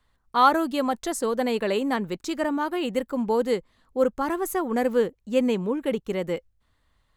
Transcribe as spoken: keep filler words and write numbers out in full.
ஆரோக்கியமற்ற சோதனைகளை நான் வெற்றிகரமாக எதிர்க்கும்போது ஒரு பரவச உணர்வு என்னை மூழ்கடிக்கிறது.